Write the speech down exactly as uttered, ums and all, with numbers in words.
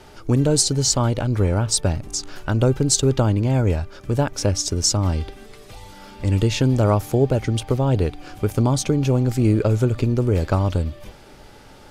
windows to the side and rear aspects, and opens to a dining area with access to the side. In addition, there are four bedrooms provided, with the master enjoying a view overlooking the rear garden.